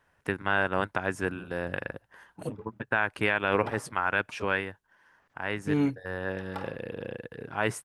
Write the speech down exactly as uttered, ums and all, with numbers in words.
ما لو انت عايز ال- الجروب بتاعك يعلى روح اسمع راب شوية. عايز ال امم. آه، عايز